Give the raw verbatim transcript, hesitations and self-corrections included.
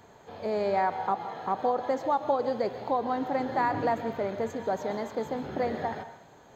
eh, a, a, aportes o apoyos de cómo enfrentar las diferentes situaciones que se enfrenta